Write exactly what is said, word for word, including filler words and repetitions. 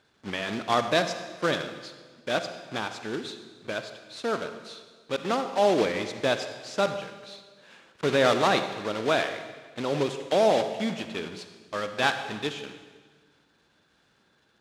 Men are best friends, best masters, best servants, but not always best subjects, for they are light to run away, and almost all fugitives are of that condition.